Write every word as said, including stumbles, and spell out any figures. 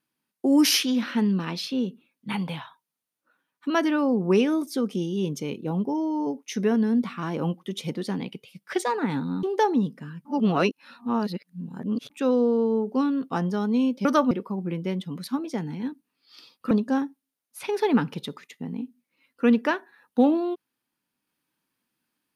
오시한 맛이 난대요. 한마디로 웨일 쪽이 인제 영국 주변은 다 영국도 제도잖아요. 이게 되게 크잖아요. 킹덤이니까. 영국은 아 이제 쪽은 완전히 이렇게 불리는 데는 전부 섬이잖아요. 그러니까 생선이 많겠죠, 그 주변에. 그러니까 봉